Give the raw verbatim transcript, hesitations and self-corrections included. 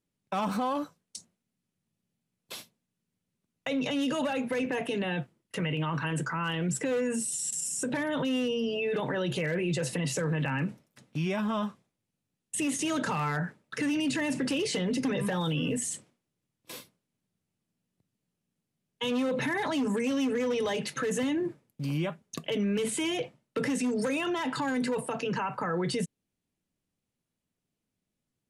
Uh-huh. And, and you go back right back into committing all kinds of crimes, because apparently you don't really care that you just finished serving a dime. Yeah. So you steal a car, because you need transportation to commit mm-hmm. felonies. And you apparently really, really liked prison. Yep. And miss it, because you ram that car into a fucking cop car, which is